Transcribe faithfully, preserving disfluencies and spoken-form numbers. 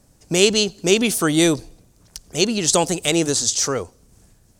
Maybe, maybe for you, maybe you just don't think any of this is true.